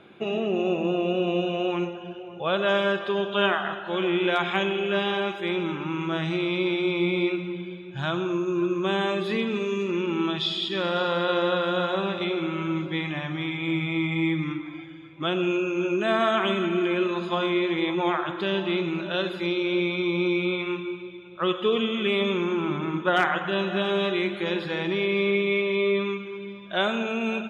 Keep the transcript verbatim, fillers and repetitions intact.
ولا تطع كل حلاف مهين هماز مشاء بنميم مناع للخير معتد أثيم عتل بعد ذلك زنيم أن